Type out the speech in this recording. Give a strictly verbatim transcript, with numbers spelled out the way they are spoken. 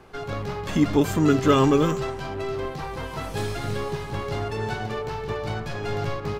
People from Andromeda.